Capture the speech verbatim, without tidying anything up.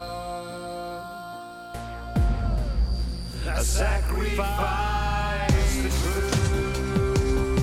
I sacrifice the truth.